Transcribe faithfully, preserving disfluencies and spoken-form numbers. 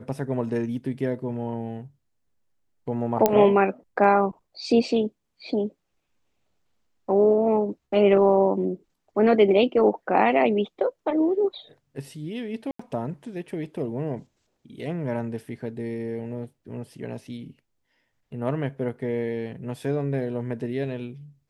pasa como el dedito y queda como, como Como marcado. marcado. Sí, sí, sí. Oh, pero mm, bueno, tendré que buscar. ¿Has visto algunos? Eh, Sí, he visto bastante, de hecho he visto algunos bien grandes, fíjate, unos, unos sillones así enormes, pero es que no sé dónde los metería en el...